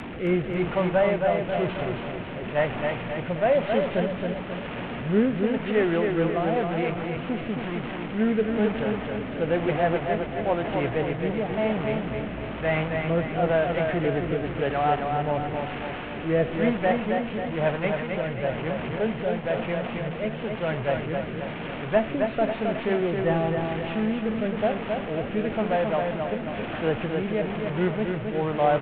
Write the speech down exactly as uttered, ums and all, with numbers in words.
is the conveyor belt system. Okay? The conveyor system moves the material reliably and consistently through the printer so that we have a better quality, a better video handling than most other entry-level printers that are out on the market. We have three vacuums. We have an exit zone vacuum, a print zone vacuum, and an exit zone vacuum. The vacuum sucks the material down to the printer or to the conveyor belt system so that the media movement is more reliable.